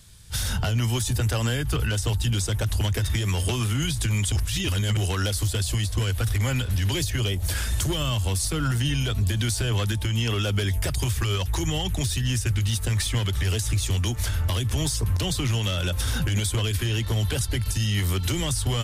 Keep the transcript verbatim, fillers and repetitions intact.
Un nouveau site internet, la sortie de sa quatre-vingt-quatrième revue, c'est une soupir pour l'association Histoire et Patrimoine du Bressuret. Thouars, seule ville des Deux-Sèvres à détenir le label quatre fleurs. Comment concilier cette distinction avec les restrictions d'eau? Réponse dans ce journal. Une soirée féerique en perspective demain soir.